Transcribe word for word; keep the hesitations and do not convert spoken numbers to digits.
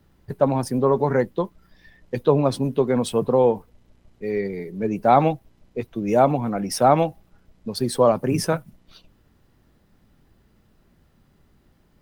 estamos haciendo lo correcto. Esto es un asunto que nosotros eh, meditamos, estudiamos, analizamos, no se hizo a la prisa.